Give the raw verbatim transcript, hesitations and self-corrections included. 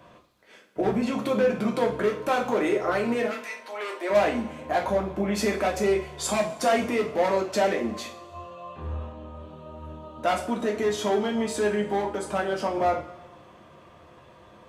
অভিযুক্তদের দ্রুত গ্রেপ্তার করে আইনের হাতে তুলে দেওয়াই এখন পুলিশের কাছে সবচাইতে বড় চ্যালেঞ্জ। দাসপুর থেকে সৌমেন মিশ্রের রিপোর্ট, স্থানীয় সংবাদ।